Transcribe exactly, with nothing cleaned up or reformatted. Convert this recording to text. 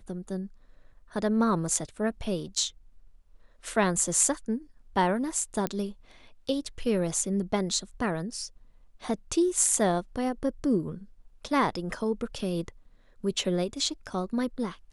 Northampton had a marmoset for a page. Frances Sutton, Baroness Dudley, eight peers in the bench of barons, had tea served by a baboon, clad in cold brocade, which her ladyship called my black.